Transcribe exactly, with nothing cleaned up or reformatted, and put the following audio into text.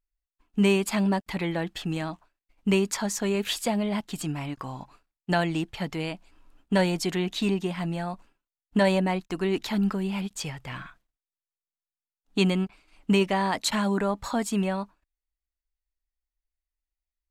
내 장막터를 넓히며 내 처소에 휘장을 아끼지 말고 널리 펴되 너의 줄을 길게 하며 너의 말뚝을 견고히 할지어다. 이는 내가 좌우로 퍼지며